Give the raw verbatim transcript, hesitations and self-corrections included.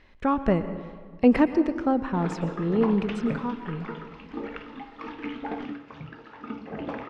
Drop it, and come to the clubhouse with me and get some coffee.